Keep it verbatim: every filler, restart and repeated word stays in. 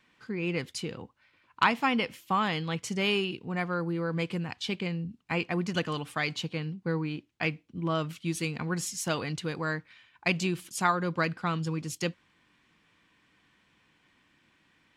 creative too. I find it fun. Like today, whenever we were making that chicken, I, I we did like a little fried chicken where we, I love using, and we're just so into it, where I do sourdough breadcrumbs and we just dip